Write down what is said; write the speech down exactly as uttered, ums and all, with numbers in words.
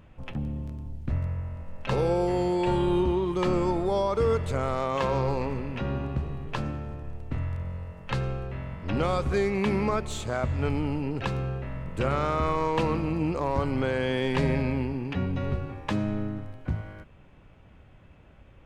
Old water town, nothing much happening down on Main.